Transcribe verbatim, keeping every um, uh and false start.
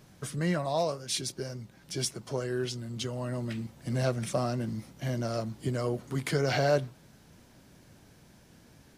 For me, on all of it, it's just been just the players and enjoying them and, and having fun. And, and um, you know, we could have had